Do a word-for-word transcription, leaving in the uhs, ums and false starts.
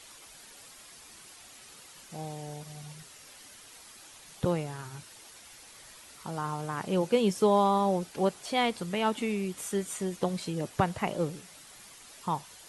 哦，对啊，好啦好啦，诶，我跟你说，我我现在准备要去吃吃东西了，不然太饿了。好，